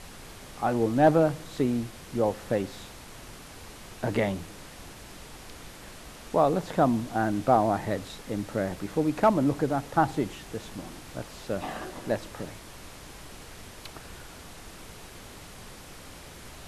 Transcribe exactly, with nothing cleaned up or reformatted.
I will never see your face again. Well, let's come and bow our heads in prayer before we come and look at that passage this morning. Let's, uh, let's pray.